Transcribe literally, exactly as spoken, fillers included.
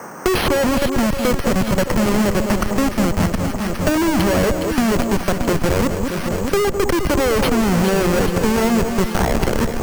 Enjoy